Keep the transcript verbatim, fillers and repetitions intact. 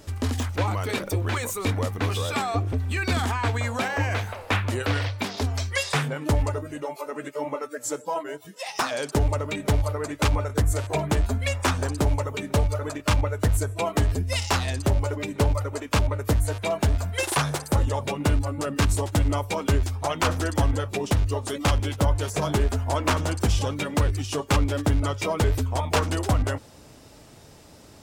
Walk into whistle, for sure. You know how we rap. Hear me? Them don't matter really, don't matter really, don't matter take set for me. Yeah. Don't matter really, don't matter really, don't matter take set for me. Them don't matter really, don't matter really, don't matter take set for me. Yeah. Don't matter really, don't matter really, don't matter take set for me. Fire on them and we mix up in a folly. And every man we push drugs in a the darkest alley. And a meditation them we issue on them in a trolley. And burn the one them.